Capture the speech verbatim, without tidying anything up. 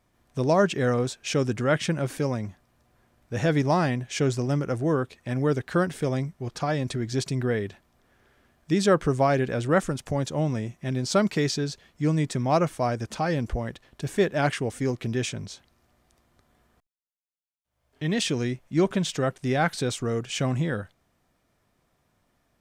The large arrows show the direction of filling. The heavy line shows the limit of work and where the current filling will tie into existing grade. These are provided as reference points only, and in some cases you'll need to modify the tie-in point to fit actual field conditions. Initially, you'll construct the access road shown here.